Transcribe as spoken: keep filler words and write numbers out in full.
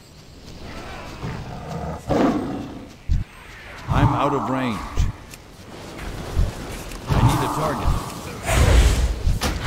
I'm out of range. I need a target.